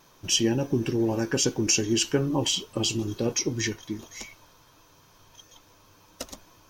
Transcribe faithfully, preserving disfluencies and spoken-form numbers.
L'anciana controlarà que s'aconseguisquen els esmentats objectius.